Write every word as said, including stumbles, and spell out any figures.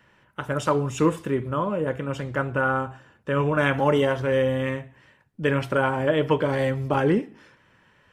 hacernos algún surf trip, ¿no? Ya que nos encanta, tenemos buenas memorias de, de nuestra época en Bali.